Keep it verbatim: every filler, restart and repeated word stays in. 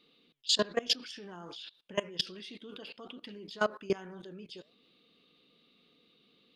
Serveis opcionals: prèvia sol·licitud es pot utilitzar el piano de mitja veu.